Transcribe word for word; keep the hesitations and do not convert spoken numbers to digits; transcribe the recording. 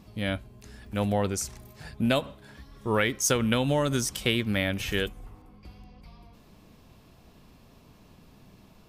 Yeah. No more of this. Nope. Right, so no more of this caveman shit.